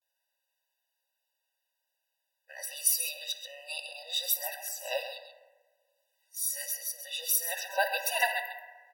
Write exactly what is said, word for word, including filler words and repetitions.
This is the